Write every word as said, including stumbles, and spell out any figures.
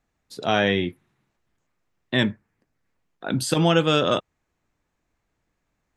I am I'm somewhat of a